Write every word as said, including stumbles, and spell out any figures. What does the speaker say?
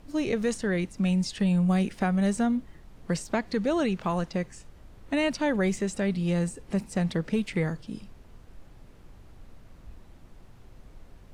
completely eviscerates mainstream white feminism, respectability politics, and anti-racist ideas that center patriarchy.